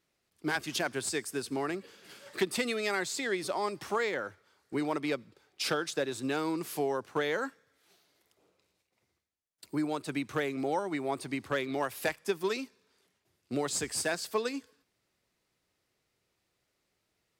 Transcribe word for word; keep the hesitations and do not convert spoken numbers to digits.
Matthew chapter six this morning. Continuing in our series on prayer. We want to be a church that is known for prayer. We want to be praying more. We want to be praying more effectively, more successfully.